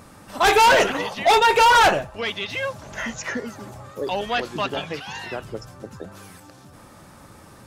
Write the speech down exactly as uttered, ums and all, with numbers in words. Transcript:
I got it! Did oh my god! Wait, did you? That's crazy. Wait, oh my fucking...